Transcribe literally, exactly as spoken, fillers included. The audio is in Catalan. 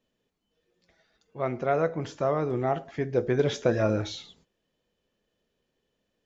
L'entrada constava d'un arc fet de pedres tallades.